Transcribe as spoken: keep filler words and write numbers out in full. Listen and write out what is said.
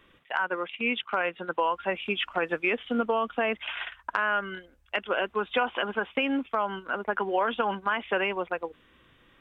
Uh, there were huge crowds in the Bogside, huge crowds of youth in the Bogside. Um, it, it was just, it was a scene from, it was like a war zone. My city was like a